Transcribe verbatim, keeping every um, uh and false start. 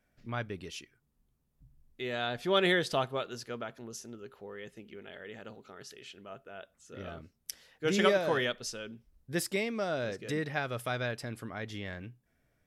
my big issue. Yeah, if you want to hear us talk about this, go back and listen to the Corey. I think you and I already had a whole conversation about that. So yeah. go the, check out the Corey uh, episode. This game uh, did have a five out of ten from I G N.